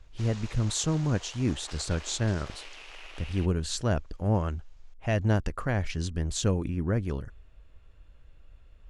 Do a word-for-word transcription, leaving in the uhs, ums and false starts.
He had become so much used to such sounds that he would have slept on had not the crashes been so irregular.